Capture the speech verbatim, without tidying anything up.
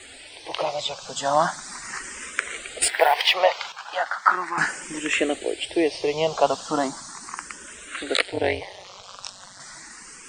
pokazać, jak to działa. Sprawdźmy, jak krowa może się napoić. Tu jest rynienka, do której, do której